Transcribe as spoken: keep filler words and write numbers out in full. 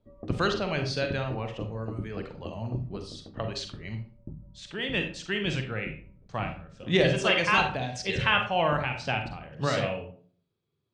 The first time I sat down and watched a horror movie like alone was probably Scream. Scream is, Scream is a great primer film. Yeah, it's, it's like, like it's half, not that scary. It's half horror, half satire. Right. So